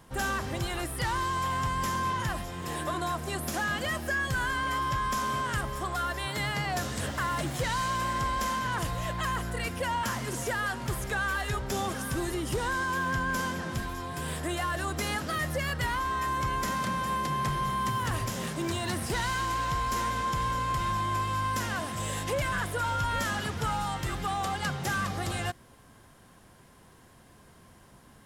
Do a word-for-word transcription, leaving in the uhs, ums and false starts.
Так нельзя, вновь не станет зала пламенем, а я отрекаюсь, отпускаю, Бог судья. Я любила тебя. Нельзя. Я звала любовью, боль, а так нельзя.